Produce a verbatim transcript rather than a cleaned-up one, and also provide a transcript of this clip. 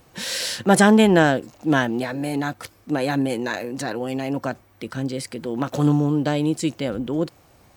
まあ、残念な、まあ、やめなく、まあ、やめなざるを得ないのかっていう感じですけど、まあ、この問題についてはどう